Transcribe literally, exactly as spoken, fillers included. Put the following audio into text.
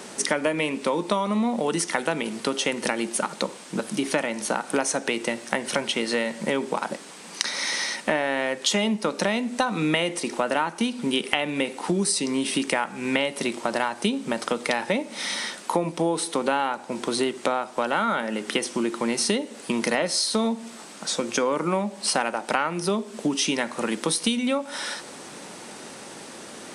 Riscaldamento autonomo o riscaldamento centralizzato. La differenza la sapete, in francese è uguale. Eh, centotrenta metri quadrati, quindi M Q significa metri quadrati, mètre carré, composto da, composé par, voilà, les pièces vous les connaissez, ingresso, soggiorno, sala da pranzo, cucina con ripostiglio,